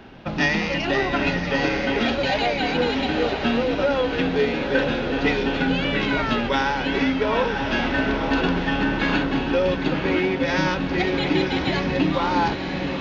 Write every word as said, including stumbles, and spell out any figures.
Dance, dance, dance. You baby, tell me the reason why he goes. Love you baby, I'll tell you the reason why.